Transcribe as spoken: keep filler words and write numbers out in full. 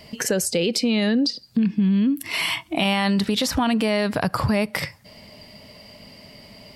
So stay tuned. Mm-hmm. And we just want to give a quick